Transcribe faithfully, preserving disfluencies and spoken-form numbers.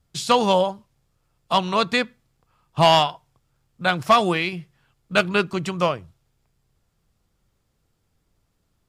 xấu hổ. Ông nói tiếp, họ đang phá hủy đất nước của chúng tôi.